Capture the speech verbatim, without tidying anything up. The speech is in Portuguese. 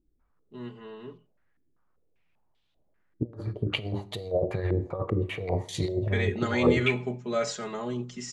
Uhum. Mas o que que a gente tem até de top diferencia de Cre- Não, em nível Metroid? populacional, em que